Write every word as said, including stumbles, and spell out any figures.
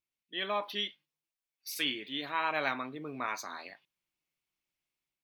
นี่รอบที่สี่ที่ห้าได้แล้วมั้งที่มึงมาสายอ่ะ